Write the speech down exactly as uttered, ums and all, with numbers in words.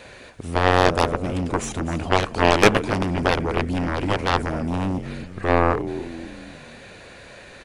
و در واقع این گفتمان‌های غالب قانونی درباره بیماری روانی رو